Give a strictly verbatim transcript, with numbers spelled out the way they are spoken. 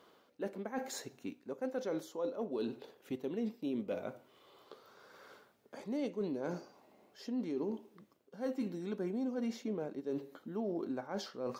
لكن بعكس هيك لو كان ترجع للسؤال الأول في تمرين اثنين باء، احنا قلنا شو نديرو؟ هذه تقلبها يمين وهذه شمال. إذا لو العشرة